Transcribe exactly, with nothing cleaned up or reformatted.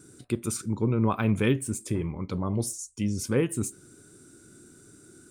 gibt es im Grunde nur ein Weltsystem und man muss dieses Weltsystem